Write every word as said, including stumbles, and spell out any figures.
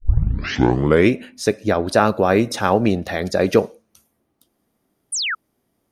常理食油炸鬼炒麵艇仔粥